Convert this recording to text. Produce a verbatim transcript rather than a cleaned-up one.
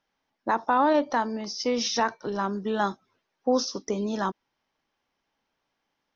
La parole est à Monsieur Jacques Lamblin, pour soutenir l'amendement.